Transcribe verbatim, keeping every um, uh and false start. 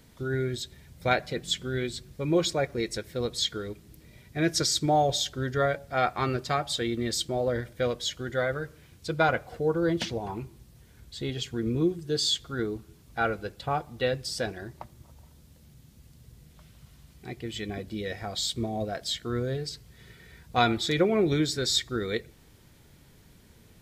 screws, flat tip screws, but most likely it's a Phillips screw. And it's a small screwdriver uh, on the top, so you need a smaller Phillips screwdriver. It's about a quarter inch long. So you just remove this screw out of the top dead center. That gives you an idea how small that screw is. Um, so you don't want to lose this screw. It